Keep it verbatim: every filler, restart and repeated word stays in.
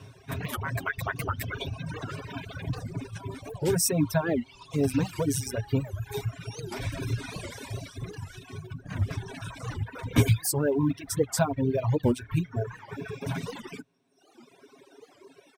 At the same time, in as many places as I can. So that when we get to the top and we got a whole bunch of people,